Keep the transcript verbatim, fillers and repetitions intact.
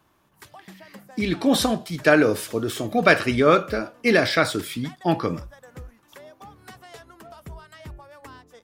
Il consentit à l'offre de son compatriote et l'achat se fit en commun.